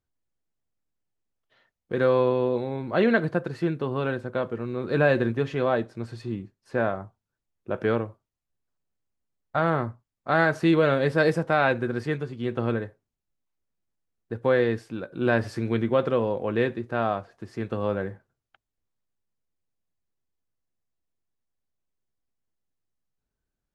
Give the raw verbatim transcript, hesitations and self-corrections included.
Pero um, hay una que está a trescientos dólares acá, pero no, es la de treinta y dos gigabytes. No sé si sea la peor. Ah, ah, sí, bueno, esa, esa está entre trescientos y quinientos dólares. Después la, la de cincuenta y cuatro O L E D está a setecientos dólares.